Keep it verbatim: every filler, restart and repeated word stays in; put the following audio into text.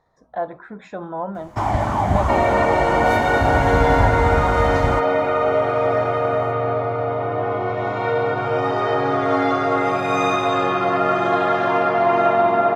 at a crucial moment.